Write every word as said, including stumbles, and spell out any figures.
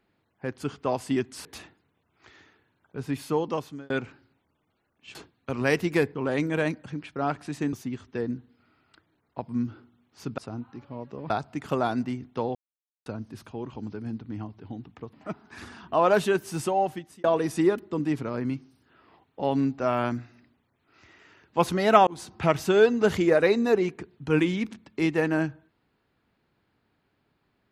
hat sich das jetzt. Es ist so, dass wir erledigt, länger im Gespräch sind, dass ich dann ab dem Sendung habe. Fertigkalender hier ins Chor kommen, dann haben wir mich halt hundert Prozent. Aber das ist jetzt so offizialisiert und ich freue mich. Und äh, was mir als persönliche Erinnerung bleibt in diesen